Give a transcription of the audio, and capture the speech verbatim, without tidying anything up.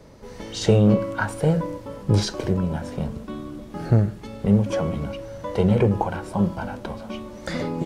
sin hacer discriminación, hmm. ni mucho menos, tener un corazón para todos.